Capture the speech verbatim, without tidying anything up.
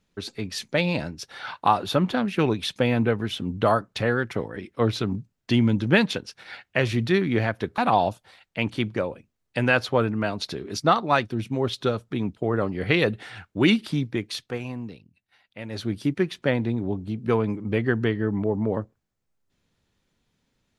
expands. Uh, sometimes you'll expand over some dark territory or some demon dimensions. As you do, you have to cut off and keep going. And that's what it amounts to. It's not like there's more stuff being poured on your head. We keep expanding. And as we keep expanding, we'll keep going bigger, bigger, more, more.